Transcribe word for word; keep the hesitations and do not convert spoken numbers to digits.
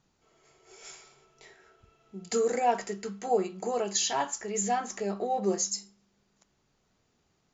дурак ты тупой город шацк рязанская область